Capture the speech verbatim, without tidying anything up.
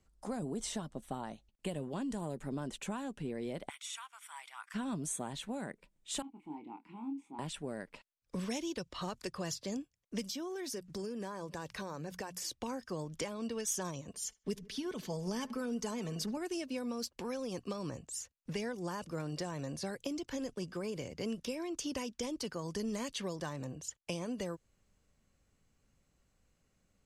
grow with Shopify. Get a one dollar per month trial period at shopify.com slash work. Shopify.com slash work. Ready to pop the question? The jewelers at Blue Nile dot com have got sparkle down to a science with beautiful lab-grown diamonds worthy of your most brilliant moments. Their lab-grown diamonds are independently graded and guaranteed identical to natural diamonds, and they're